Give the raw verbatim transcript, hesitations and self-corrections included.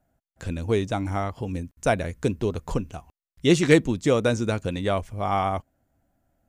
可能会让他后面再来更多的困扰。也许可以补救，但是他可能要花